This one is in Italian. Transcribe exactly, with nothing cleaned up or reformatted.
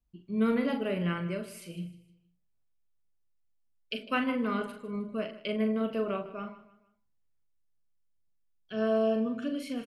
Non è la Groenlandia, o sì? È qua nel nord, comunque, è nel nord Europa. Eh, non credo sia la